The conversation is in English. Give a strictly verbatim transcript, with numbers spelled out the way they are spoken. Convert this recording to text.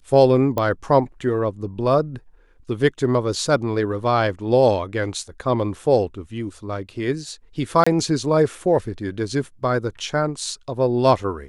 fallen by prompture of the blood, the victim of a suddenly revived law against the common fault of youth like his, he finds his life forfeited as if by the chance of a lottery.